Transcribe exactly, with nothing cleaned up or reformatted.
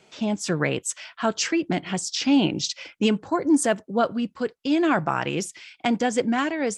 cancer rates, how treatment has changed, the importance of what we put in our bodies, and does it matter as